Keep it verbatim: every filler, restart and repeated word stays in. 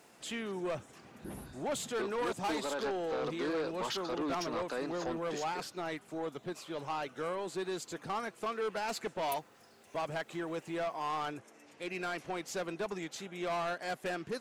to uh, Worcester North High School here in Worcester. We're down the road from where we were last night for the Pittsfield High girls. It is Taconic Thunder basketball. Bob Heck here with you on eighty-nine point seven W T B R F M Pittsfield.